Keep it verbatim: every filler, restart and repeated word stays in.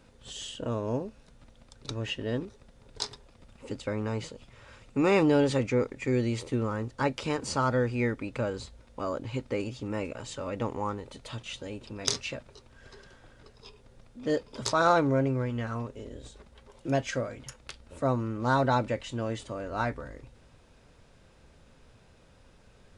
So, push it in. It fits very nicely. You may have noticed I drew, drew these two lines. I can't solder here because, well, it hit the eighty mega, so I don't want it to touch the eighty mega chip. The, the file I'm running right now is Metroid from Loud Objects Noise Toy Library.